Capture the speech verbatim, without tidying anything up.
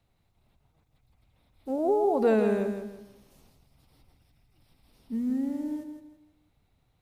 오, 네. 음.